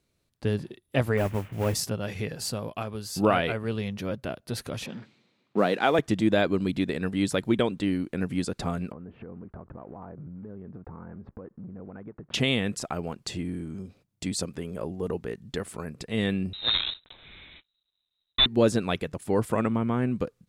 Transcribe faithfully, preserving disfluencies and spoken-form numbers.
the every other voice that I hear. So I was right. I, I really enjoyed that discussion. Right. I like to do that when we do the interviews. Like, we don't do interviews a ton on the show, and we talked about why millions of times. But, you know, when I get the chance, I want to do something a little bit different. And it wasn't, like, at the forefront of my mind, but